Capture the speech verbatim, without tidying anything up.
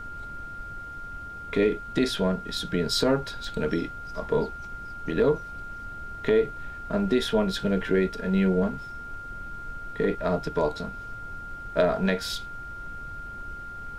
Okay, this one is to be insert, it's going to be above, below. Okay, and this one is going to create a new one. Okay, at the bottom, uh, next